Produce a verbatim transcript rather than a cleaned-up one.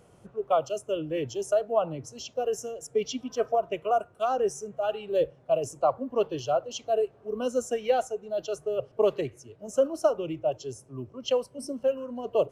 ca această lege să aibă o anexă și care să specifice foarte clar care sunt ariile care sunt acum protejate și care urmează să iasă din această protecție. Însă nu s-a dorit acest lucru, ci au spus în felul următor.